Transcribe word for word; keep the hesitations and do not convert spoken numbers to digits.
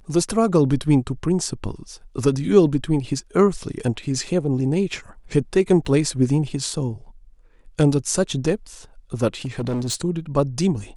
The struggle between two principles, the duel between his earthly and his heavenly nature, had taken place within his soul, and at such depth that he had understood it but dimly.